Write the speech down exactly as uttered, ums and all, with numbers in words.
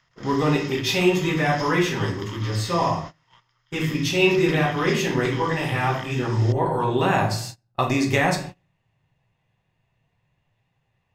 we're going to change the evaporation rate, which we just saw. If we change the evaporation rate, we're going to have either more or less of these gas